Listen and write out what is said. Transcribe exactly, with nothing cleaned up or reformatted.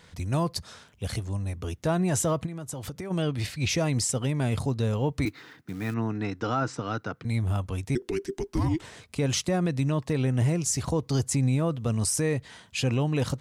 מדינות לכיוון בריטניה. שר הפנים הצרפתי אומר בפגישה עם שרים מהאיחוד האירופי, ממנו נעדרה שרת הפנים הבריטית, כי על שתי המדינות לנהל שיחות רציניות בנושא שלום לחטופים